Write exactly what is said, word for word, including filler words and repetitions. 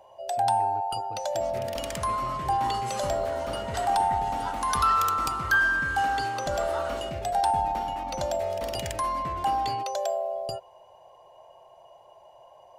Senin yıllık kapasitesi